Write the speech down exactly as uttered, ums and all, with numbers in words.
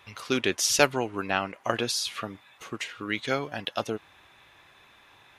Included several renowned artists from Puerto Rico and other